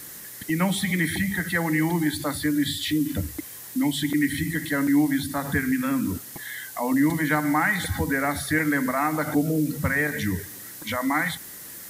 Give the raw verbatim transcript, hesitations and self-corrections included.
E não significa que a Uniuv está sendo extinta, não significa que a Uniuv está terminando. A Uniuv jamais poderá ser lembrada como um prédio, jamais